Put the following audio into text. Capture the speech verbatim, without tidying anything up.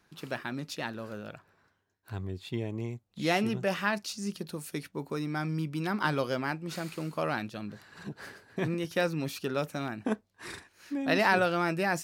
که به همه چی علاقه دارم. همه چی یعنی یعنی به هر چیزی که تو فکر بکنی من میبینم علاقه‌مند میشم که اون کار رو انجام بدم. این یکی از مشکلات منه. ولی علاقه‌مندی